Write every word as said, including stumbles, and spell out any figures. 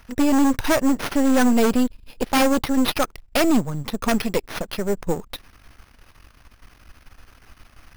It would be an impertinence to the young lady if I were to instruct anyone to contradict such a report.